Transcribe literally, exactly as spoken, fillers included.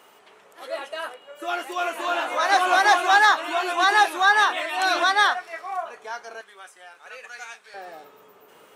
अबे हटा। सुहाना सुहाना सुहाना सुहाना सुहाना सुहाना सुहाना सुहाना। अरे क्या कर रहा है विवास यार? अरे